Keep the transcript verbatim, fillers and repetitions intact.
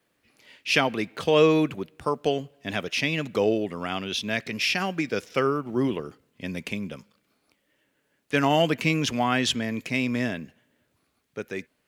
shall be clothed with purple and have a chain of gold around his neck, and shall be the third ruler in the kingdom. Then all the king's wise men came in, but they